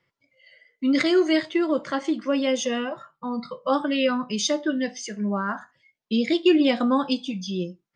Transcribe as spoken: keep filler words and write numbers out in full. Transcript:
Une réouverture au trafic voyageurs entre Orléans et Châteauneuf-sur-Loire est régulièrement étudiée.